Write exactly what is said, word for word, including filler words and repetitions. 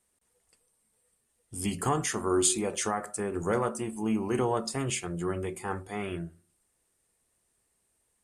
The controversy attracted relatively little attention during the campaign.